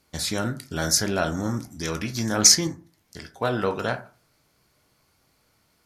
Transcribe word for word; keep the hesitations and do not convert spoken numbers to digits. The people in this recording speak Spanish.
A continuación lanza el álbum The Original Sin, el cual logra